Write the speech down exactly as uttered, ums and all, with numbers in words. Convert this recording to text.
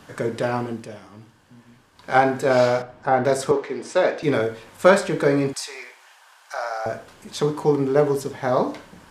that go down and down. Mm-hmm. And uh, and as Hawkins said, you know, first you're going into, uh, shall we call them levels of hell?